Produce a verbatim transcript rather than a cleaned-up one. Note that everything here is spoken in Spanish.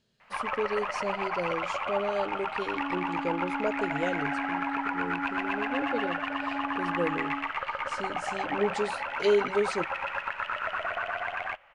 súper exagerados para lo que implican los materiales. No entiendo muy bien, pero pues bueno, sí, sí, muchos eh, los